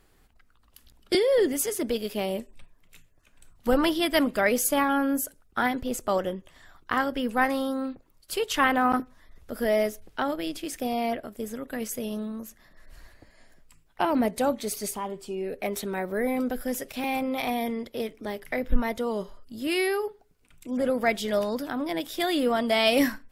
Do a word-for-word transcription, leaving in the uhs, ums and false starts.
Ooh, this is a bigger cave. When we hear them ghost sounds, I'm Peace Bolden. I will be running to China because I will be too scared of these little ghost things. Oh, my dog just decided to enter my room because it can, and it like opened my door. You little Reginald, I'm gonna kill you one day.